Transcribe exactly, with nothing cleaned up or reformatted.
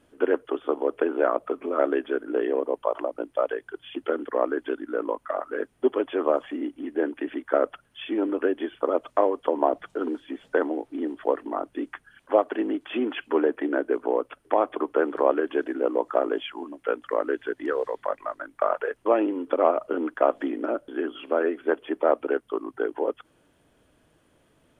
dreptul să voteze atât la alegerile europarlamentare cât și pentru alegerile locale, după ce va fi identificat și înregistrat automat în sistemul informatic, va primi cinci buletine de vot, patru pentru alegerile locale și unul pentru alegerile europarlamentare, va intra în cabină, își va exercita dreptul de vot.